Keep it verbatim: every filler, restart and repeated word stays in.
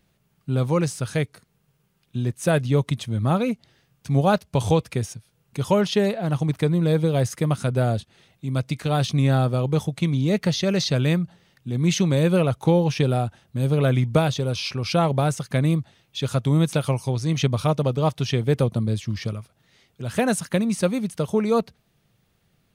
לבוא לשחק לצד יוקיץ' ומרי, תמורת פחות כסף. ככל שאנחנו מתקדמים לעבר ההסכם החדש, עם התקרה השנייה והרבה חוקים, יהיה קשה לשלם למישהו מעבר לקור שלה, מעבר לליבה של השלושה, ארבעה שחקנים שחתומים אצלך על חוזים שבחרת בדראפט או שהבאת אותם באיזשהו שלב. ולכן השחקנים מסביב יצטרכו להיות